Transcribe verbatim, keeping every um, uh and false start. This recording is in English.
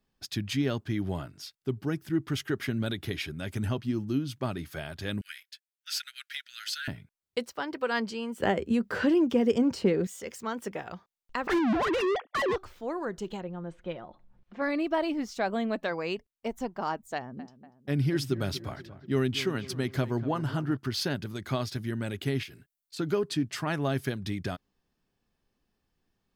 to G L P ones, the breakthrough prescription medication that can help you lose body fat and weight. Listen to what people are saying. It's fun to put on jeans that you couldn't get into six months ago. Every I look forward to getting on the scale. For anybody who's struggling with their weight, it's a godsend. And here's the best part. Your insurance may cover one hundred percent of the cost of your medication. So go to try life M D dot com.